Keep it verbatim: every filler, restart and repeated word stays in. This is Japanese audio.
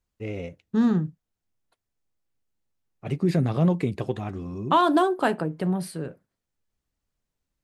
で、うん。アリクイさん、長野県行ったことある？あ、何回か行ってます。